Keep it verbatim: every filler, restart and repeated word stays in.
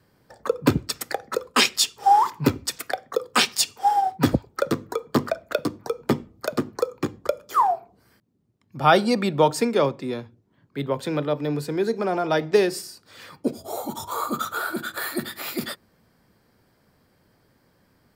भाई ये beat boxing क्या होती है? बीट बॉक्सिंग मतलब अपने मुझसे म्यूजिक बनाना, लाइक दिस।